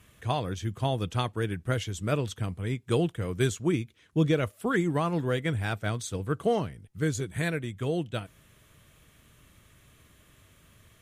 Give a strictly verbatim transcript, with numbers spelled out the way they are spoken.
Callers who call the top-rated precious metals company, Goldco, this week will get a free Ronald Reagan half-ounce silver coin. Visit Hannity Gold dot com.